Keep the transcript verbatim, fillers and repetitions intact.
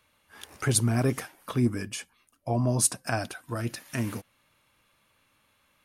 Prismatic cleavage almost at right angles.